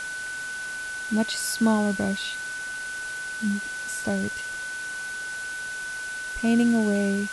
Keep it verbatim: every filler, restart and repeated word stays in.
much smaller brush and start painting away